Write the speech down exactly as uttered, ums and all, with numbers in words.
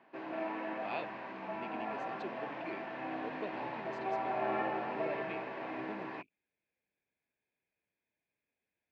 Wow! இன்னைக்கு நீங்க செஞ்ச உதவிக்கு ரொம்ப நன்றி மிஸ்டர் ஸ்மித். உண்மையாலுமே ரொம்ப நன்றி.